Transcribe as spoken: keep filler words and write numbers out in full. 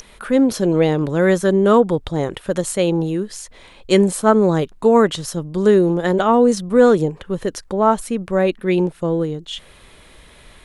Crimson rambler is a noble plant for the same use, in sunlight gorgeous of bloom and always brilliant with its glossy bright green foliage.